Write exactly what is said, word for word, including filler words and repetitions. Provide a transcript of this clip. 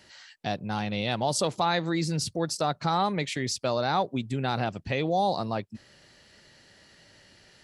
at nine a.m. Also, five reasons sports dot com. Make sure you spell it out. We do not have a paywall, unlike